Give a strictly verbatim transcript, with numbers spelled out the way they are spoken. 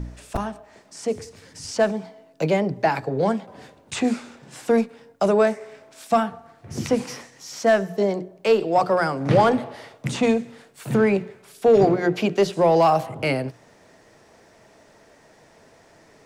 five, six, seven. Again, back one, two, three, other way. Five, six, seven, eight. Walk around. One, two, three, four. We repeat this roll off and